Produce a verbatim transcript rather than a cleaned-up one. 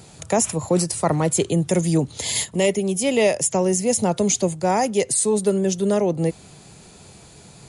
Подкаст выходит в формате интервью. На этой неделе стало известно о том, что в Гааге создан международный